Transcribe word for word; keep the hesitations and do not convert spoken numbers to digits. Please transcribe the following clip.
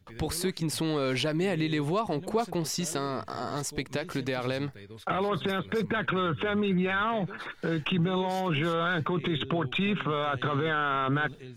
Pour ceux qui ne sont jamais allés les voir, en quoi consiste un, un spectacle des Harlem? Alors, c'est un spectacle familial euh, qui mélange un côté sportif euh, à travers un match